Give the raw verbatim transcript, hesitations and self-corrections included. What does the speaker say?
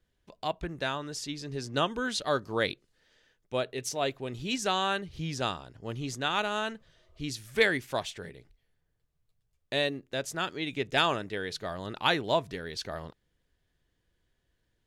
up and down this season. His numbers are great, but it's like when he's on, he's on. When he's not on, he's very frustrating. And that's not me to get down on Darius Garland. I love Darius Garland.